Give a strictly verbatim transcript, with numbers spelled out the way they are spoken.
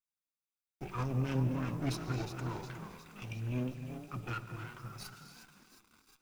The old man wore a wristlet as gold, and he knew about my past.